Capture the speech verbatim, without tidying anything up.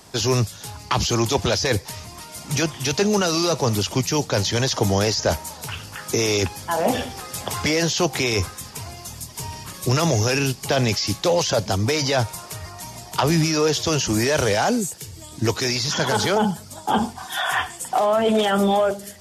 Es un absoluto placer. Yo, yo tengo una duda cuando escucho canciones como esta. Eh, A ver. Pienso que una mujer tan exitosa, tan bella, ¿ha vivido esto en su vida real? ¿Lo que dice esta canción? Ay, mi amor,